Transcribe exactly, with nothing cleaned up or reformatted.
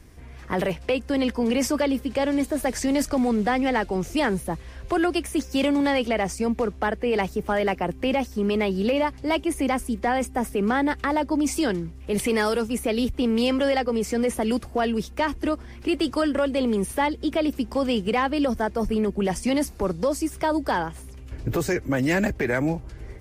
Al respecto, en el Congreso calificaron estas acciones como un daño a la confianza, por lo que exigieron una declaración por parte de la jefa de la cartera, Jimena Aguilera, la que será citada esta semana a la comisión. El senador oficialista y miembro de la Comisión de Salud, Juan Luis Castro, criticó el rol del MinSal y calificó de grave los datos de inoculaciones por dosis caducadas. Entonces, mañana esperamos